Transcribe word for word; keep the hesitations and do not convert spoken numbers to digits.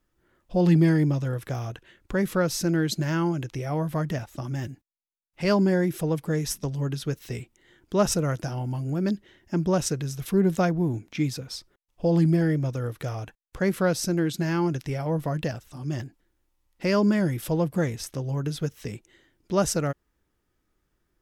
Holy Mary, Mother of God, pray for us sinners now and at the hour of our death. Amen. Hail Mary, full of grace, the Lord is with thee. Blessed art thou among women, and blessed is the fruit of thy womb, Jesus. Holy Mary, Mother of God, pray for us sinners now and at the hour of our death. Amen. Hail Mary, full of grace, the Lord is with thee. Blessed art